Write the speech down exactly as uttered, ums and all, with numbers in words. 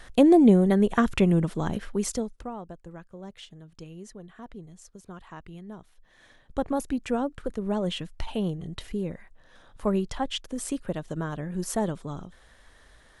In the noon and the afternoon of life, we still throb at the recollection of days when happiness was not happy enough, but must be drugged with the relish of pain and fear, for he touched the secret of the matter who said of love,